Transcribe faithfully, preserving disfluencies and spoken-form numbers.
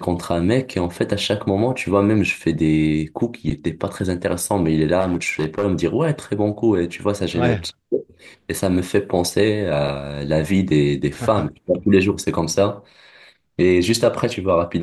contre un mec et en fait à chaque moment tu vois même je fais des coups qui étaient pas très intéressants mais il est là à me toucher l'épaule me dire ouais très bon coup et tu vois ça gêne un Ouais. petit peu et ça me fait penser à la vie des, des femmes. Tu vois, tous les jours c'est comme ça et juste après tu vois rapidement